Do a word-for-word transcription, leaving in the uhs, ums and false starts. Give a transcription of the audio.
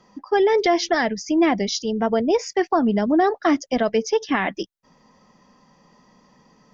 کلا جشن و عروسی نداشتیم و با نصف فامیلامون هم قطع رابطه کردیم.